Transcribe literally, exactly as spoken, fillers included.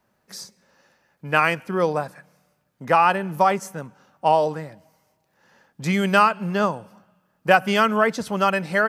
nine through eleven. God invites them all in. Do you not know that the unrighteous will not inherit